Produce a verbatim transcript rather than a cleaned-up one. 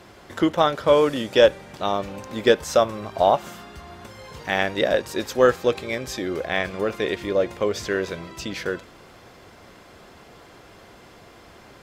coupon code, you get um, you get some off. And yeah, it's it's worth looking into and worth it if you like posters and t-shirts.